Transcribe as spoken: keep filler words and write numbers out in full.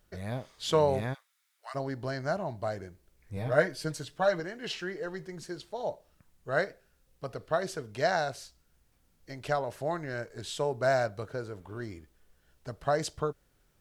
Yeah. So yeah. why don't we blame that on Biden? Yeah. Right? Since it's private industry, everything's his fault, right? But the price of gas in California is so bad because of greed. The price per